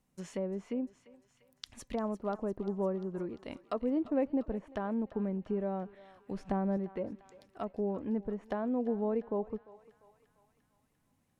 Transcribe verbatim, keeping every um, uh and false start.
за себе си, спрямо това, което говори за другите. Ако един човек непрестанно коментира останалите, ако непрестанно говори колко